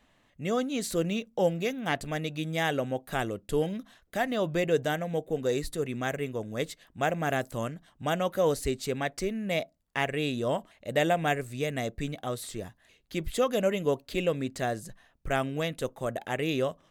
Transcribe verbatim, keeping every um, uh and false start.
Ne onyiso ni onge ng'at ma nigi nyalo mokalo tong' kane obedo dhano mokwongo e histori mar ringo ng'wech mar marathon manokawo seche matin ne ariyo e dala mar Vienna e piny Austria. Kipchoge noringo kilomitas prang'wen to kod ariyo